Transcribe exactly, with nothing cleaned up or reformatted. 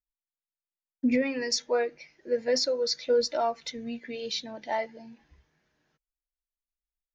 During this work, the vessel was closed off to recreational diving.